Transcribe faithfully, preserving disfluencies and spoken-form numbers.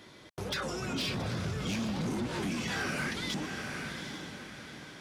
touch, you won't be hurt.